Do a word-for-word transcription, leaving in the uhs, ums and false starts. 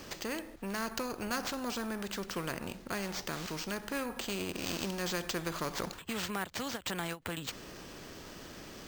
na to, na co możemy być uczuleni. A więc tam różne pyłki i inne rzeczy wychodzą. Już w marcu zaczynają pylić.